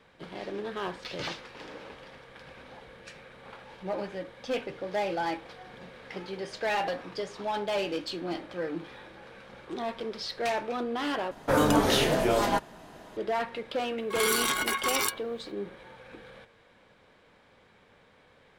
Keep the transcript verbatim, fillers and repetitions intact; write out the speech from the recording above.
I had him in the hospital. What was a typical day like? Could you describe it, just one day that you went through? I can describe one night. I, the doctor came and gave me some capsules, and